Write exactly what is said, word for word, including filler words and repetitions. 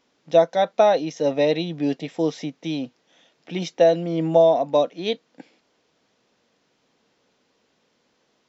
Jakarta is a very beautiful city please tell me more about it